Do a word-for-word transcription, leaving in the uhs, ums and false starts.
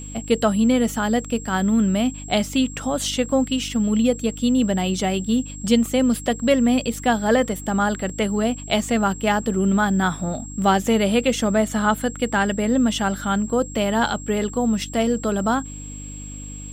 कि तौहीन रसालत के कानून में ऐसी ठोस शिकों की शमूलियत यकीनी बनाई जाएगी जिनसे मुस्तकबिल में इसका गलत इस्तेमाल करते हुए ऐसे वाक़यात रूनमा न हों। वाज़ेह रहे कि शोबे सहाफ़त के तालिब इल्म मशाल खान को तेरह अप्रैल को मुश्तइल तलबा